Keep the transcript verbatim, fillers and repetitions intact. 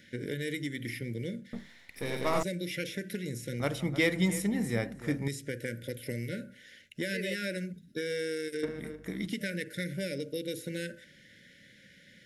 öneri gibi düşün bunu. Ee, bazen bu şaşırtır insanlar. Şimdi gerginsiniz ya nispeten patronla. Yani yarın e, iki tane kahve alıp odasına